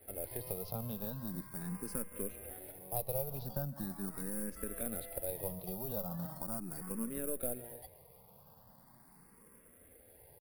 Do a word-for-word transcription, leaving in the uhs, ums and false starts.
a la fiesta de San Miguel de diferentes actos, atraer visitantes de localidades cercanas para que contribuyan a mejorar la economía local